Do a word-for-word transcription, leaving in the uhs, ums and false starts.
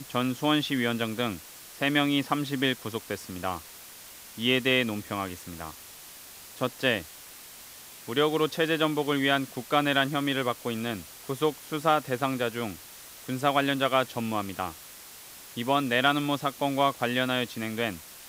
전 수원시 위원장 등 세 명이 삼십 일 구속됐습니다. 이에 대해 논평하겠습니다. 첫째,武力으로 체제 전복을 위한 국가내란 혐의를 받고 있는 구속 수사 대상자 중 군사 관련자가 전무합니다. 이번 내란 음모 사건과 관련하여 진행된